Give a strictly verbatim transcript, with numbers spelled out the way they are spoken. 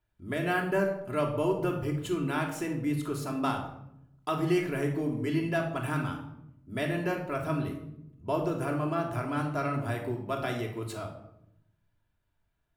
Menander र बौद्ध भिक्षु नागसेन बिचको संवाद अभिलेख रहेको मिलिन्डा पन्हामा मेनेन्डर प्रथमले बौद्ध धर्ममा धर्मान्तरण भएको बताइएको छ।